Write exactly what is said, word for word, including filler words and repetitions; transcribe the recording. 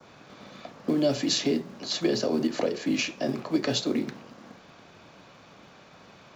Nonya Fish Head Sweet and Sour Deep Fried Fish and Kuih Kasturi